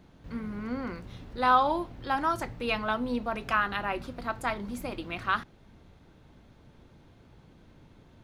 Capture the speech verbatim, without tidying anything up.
อืมแล้วแล้วนอกจากเตียงแล้วมีบริการอะไรที่ประทับใจเป็นพิเศษอีกไหมคะ